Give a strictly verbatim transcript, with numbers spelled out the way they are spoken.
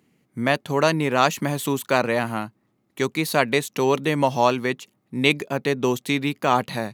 ਮੈਂ ਥੋੜ੍ਹਾ ਨਿਰਾਸ਼ ਮਹਿਸੂਸ ਕਰ ਰਿਹਾ ਹਾਂ ਕਿਉਂਕਿ ਸਾਡੇ ਸਟੋਰ ਦੇ ਮਾਹੌਲ ਵਿੱਚ ਨਿੱਘ ਅਤੇ ਦੋਸਤੀ ਦੀ ਘਾਟ ਹੈ।